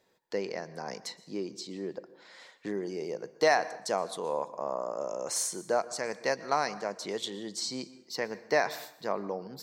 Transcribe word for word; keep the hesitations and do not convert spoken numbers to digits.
day and night 夜以继日的，日日夜夜的。dead 叫做呃死的，下一个 deadline 叫截止日期，下一个 deaf 叫聋